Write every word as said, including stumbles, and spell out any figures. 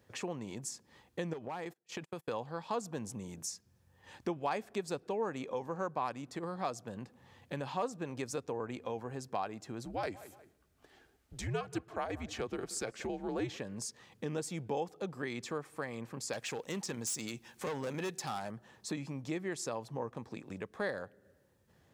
sexual needs, and the wife should fulfill her husband's needs. The wife gives authority over her body to her husband, and the husband gives authority over his body to his wife. Do not deprive each other of sexual relations unless you both agree to refrain from sexual intimacy for a limited time so you can give yourselves more completely to prayer.